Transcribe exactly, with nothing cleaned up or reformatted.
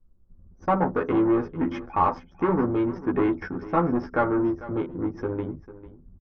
Some of the areas reached past still remains today through some discoveries made recently.